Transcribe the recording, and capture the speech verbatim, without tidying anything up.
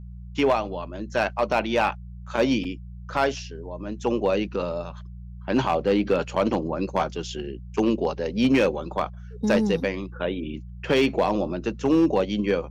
希望我们在澳大利亚可以开始我们中国一个很好的一个传统文化，就是中国的音乐文化，在这边可以推广我们的中国音乐